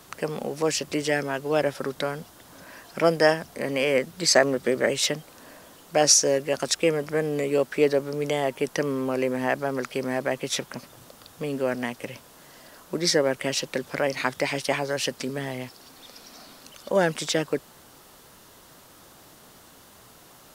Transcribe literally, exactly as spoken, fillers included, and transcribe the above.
كم وفوش تيجا مع جوارة فروتون رندا يعني ديسامل بريبريشن بس قد كيمة بن يوبيدا بمينا كي تم اللي مهابا ملكي مهابا كي شبكم مين جوار ناكري ودي سبب كاشة البراين حفتي حشتي حزر شتي مهايا وهم تيجا كنت